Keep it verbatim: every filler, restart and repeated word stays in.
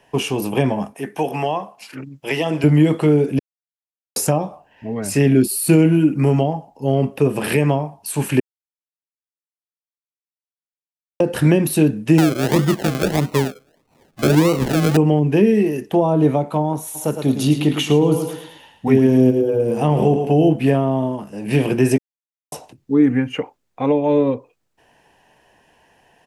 autre chose, vraiment. Et pour moi, rien de mieux que les- ça. Ouais. C'est le seul moment où on peut vraiment souffler. Peut-être même se dé- redécouvrir un peu. D'ailleurs, je me demandais, toi, les vacances, ça te dit quelque chose, Oui, euh, un repos, ou bien vivre des... oui, bien sûr. Alors, euh,